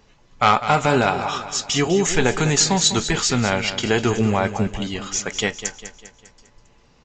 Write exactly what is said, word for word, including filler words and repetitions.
À Avalar, Spyro fait la connaissance de personnages qui l'aideront à accomplir sa quête.